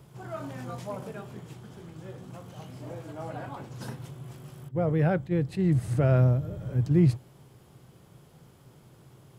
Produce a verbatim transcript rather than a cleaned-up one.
Well, we hope to achieve uh, at least